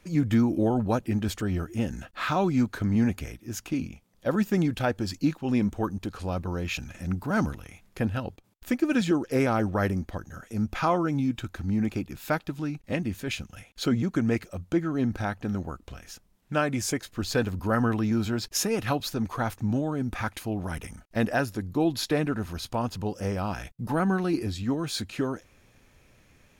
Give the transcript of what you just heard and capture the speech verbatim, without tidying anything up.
you do or what industry you're in, how you communicate is key. Everything you type is equally important to collaboration, and Grammarly can help. Think of it as your A I writing partner, empowering you to communicate effectively and efficiently, so you can make a bigger impact in the workplace. ninety-six percent of Grammarly users say it helps them craft more impactful writing. And as the gold standard of responsible A I, Grammarly is your secure